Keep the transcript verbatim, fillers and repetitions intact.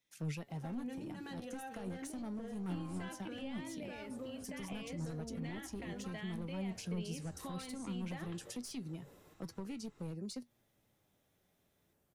Tworzę Ewa Matija, artystka jak sama mówi, malująca emocje. Co to znaczy malować emocje i czy ich malowanie przychodzi z łatwością, a może wręcz przeciwnie? Odpowiedzi pojawią się w